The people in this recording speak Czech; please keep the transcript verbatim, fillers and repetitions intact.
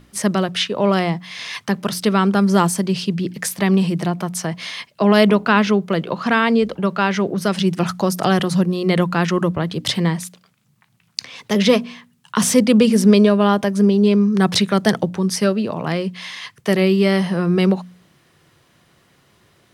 sebelepší oleje, tak prostě vám tam v zásadě chybí extrémně hydratace. Oleje dokážou pleť ochránit, dokážou uzavřít vlhkost, ale rozhodně ji nedokážou do pleti přinést. Takže asi kdybych zmiňovala, tak zmíním například ten opunciový olej, který je mimo